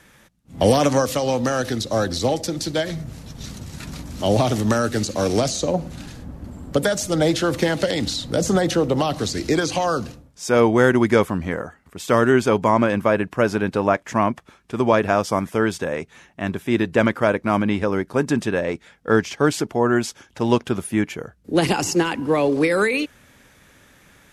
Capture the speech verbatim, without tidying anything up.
A lot of our fellow Americans are exultant today. A lot of Americans are less so. But that's the nature of campaigns. That's the nature of democracy. It is hard. So where do we go from here? For starters, Obama invited President-elect Trump to the White House on Thursday, and defeated Democratic nominee Hillary Clinton today urged her supporters to look to the future. Let us not grow weary.